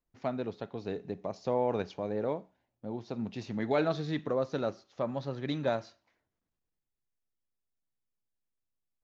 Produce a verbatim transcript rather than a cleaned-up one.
fan de los tacos de, de pastor, de suadero. Me gustan muchísimo. Igual no sé si probaste las famosas gringas.